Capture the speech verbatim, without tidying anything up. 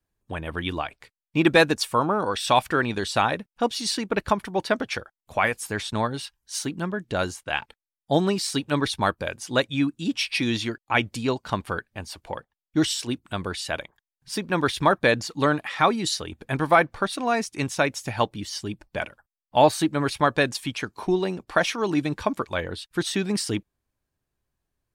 whenever you like. Need a bed that's firmer or softer on either side? Helps you sleep at a comfortable temperature. Quiets their snores? Sleep Number does that. Only Sleep Number smart beds let you each choose your ideal comfort and support. Your Sleep Number setting. Sleep Number smart beds learn how you sleep and provide personalized insights to help you sleep better. All Sleep Number smart beds feature cooling, pressure-relieving comfort layers for soothing sleep.